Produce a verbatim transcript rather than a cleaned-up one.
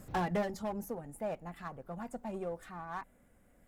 เดินชมสวนเสร็จนะคะเดี๋ยวก็ว่าจะไปโยคะ